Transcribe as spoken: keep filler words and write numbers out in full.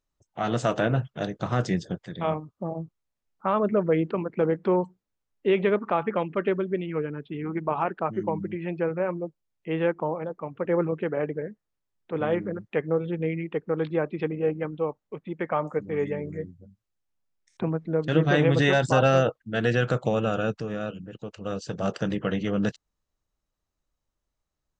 आलस आता है ना, अरे कहाँ चेंज करते हाँ, रहेंगे। हाँ। हाँ मतलब वही तो, मतलब एक तो एक जगह पे काफी कंफर्टेबल भी नहीं हो जाना चाहिए, क्योंकि बाहर काफी हम्म। कंपटीशन चल रहा है। हम लोग एक जगह को- है ना कंफर्टेबल होके बैठ गए तो लाइफ है ना, हम्म। टेक्नोलॉजी, नई नई टेक्नोलॉजी आती चली जाएगी, हम तो उसी पे काम करते रह वही जाएंगे। वही वही। तो मतलब चलो ये तो भाई, है, मुझे मतलब यार जरा बात बात। मैनेजर का कॉल आ रहा है, तो यार मेरे को थोड़ा से बात करनी पड़ेगी, वरना